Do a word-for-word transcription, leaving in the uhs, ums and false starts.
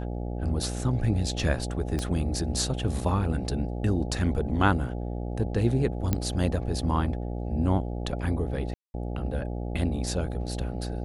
and was thumping his chest with his wings in such a violent and ill-tempered manner that Davy at once made up his mind not to aggravate him under any circumstances.